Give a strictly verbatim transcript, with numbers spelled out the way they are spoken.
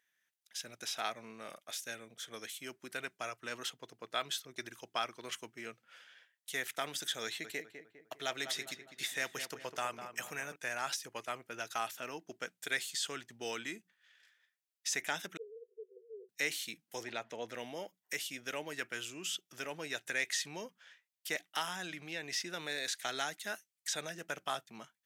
σε ένα τεσσάρων αστέρων ξενοδοχείο που ήταν παραπλεύρος από το ποτάμι στο κεντρικό πάρκο των Σκοπίων. Και φτάνουμε στο ξενοδοχείο και, και, και απλά βλέπεις εκεί τη, τη θέα που έχει το ποτάμι. Έχουν ένα τεράστιο ποτάμι πεντακάθαρο που τρέχει σε όλη την πόλη. Σε κάθε πλευρά έχει ποδηλατόδρομο, έχει δρόμο για πεζούς, δρόμο για τρέξιμο και άλλη μία νησίδα με σκαλάκια ξανά για περπάτημα.